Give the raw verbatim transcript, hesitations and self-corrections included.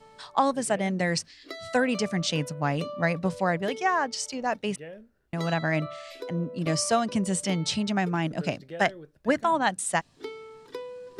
all of a sudden there's thirty different shades of white, right? Before I'd be like, yeah, just do that basic, you know, whatever. And, and, you know, so inconsistent, changing my mind. Okay. But with all that said,